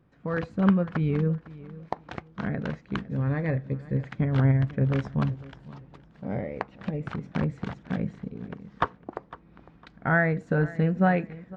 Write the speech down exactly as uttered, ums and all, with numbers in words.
for some of you. Alright, let's keep going. I gotta fix this camera after this one. Alright, Pisces, Pisces, Pisces. Alright, so it seems like